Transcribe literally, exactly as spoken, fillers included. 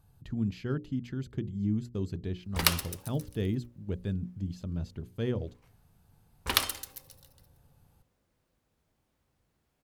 to ensure teachers could use those additional mental health days within the semester failed.